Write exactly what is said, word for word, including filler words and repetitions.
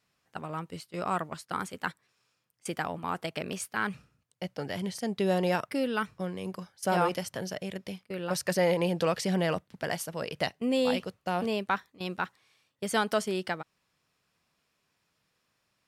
tavallaan pystyy arvostamaan sitä, sitä omaa tekemistään. Että on tehnyt sen työn ja Kyllä. on niinku saanut itsestänsä irti. Kyllä. Koska se, niihin tuloksiinhan ei loppupeleissä voi itse niin, vaikuttaa. Niinpä, niinpä. Ja se on tosi ikävä.